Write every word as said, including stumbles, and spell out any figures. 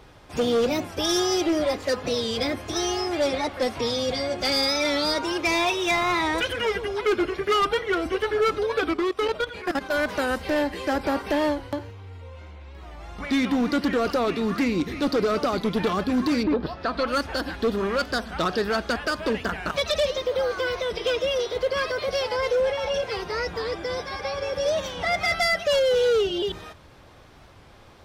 Tira tiru rato tira tiru rato tiru tero di daya. Tidu tata tata tuti tata tata tutu tata tuti tata rata tutu rata tata rata tatu tata.